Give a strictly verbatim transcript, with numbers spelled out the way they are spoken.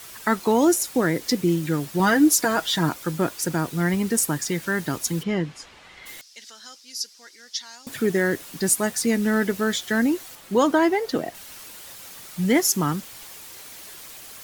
Our goal is for it to be your one-stop shop for books about learning and dyslexia for adults and kids. If it'll help you support your child through their dyslexia neurodiverse journey, we'll dive into it. This month,